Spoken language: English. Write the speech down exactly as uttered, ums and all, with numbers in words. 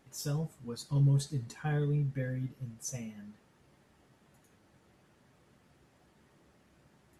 itself was almost entirely buried in sand.